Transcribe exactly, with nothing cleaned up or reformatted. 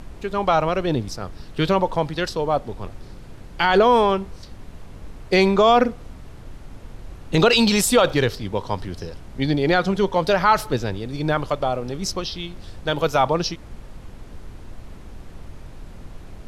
که بتونم برنامه رو بنویسم، که بتونم با کامپیوتر صحبت بکنم. الان انگار انگار انگلیسی یاد گرفتی با کامپیوتر، میدونی؟ یعنی الان تو با کامپیوتر حرف بزنی، یعنی دیگه نمیخواد برنامه‌نویس باشی، نمیخواد زبانش